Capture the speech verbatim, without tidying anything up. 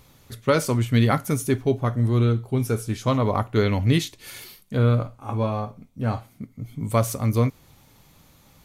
Express, ob ich mir die Aktien ins Depot packen würde, grundsätzlich schon, aber aktuell noch nicht. Äh, aber ja, was ansonsten